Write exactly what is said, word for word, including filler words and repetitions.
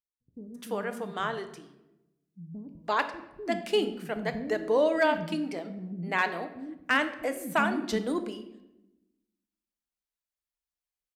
for a formality. But the king from the Deborah kingdom, Nano, and his son Janubi